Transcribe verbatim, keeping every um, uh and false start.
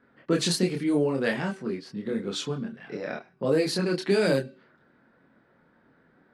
But just think if you were one of the athletes and you're going to go swim in that. Yeah. Well, they said it's good.